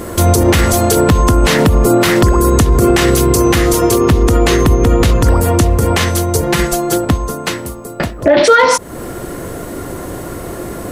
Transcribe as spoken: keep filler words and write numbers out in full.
That's why